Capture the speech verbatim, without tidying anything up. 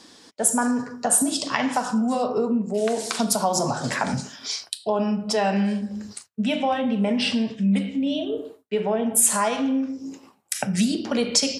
dass man das nicht einfach nur irgendwo von zu Hause machen kann. Und ähm, wir wollen die Menschen mitnehmen. Wir wollen zeigen, wie Politik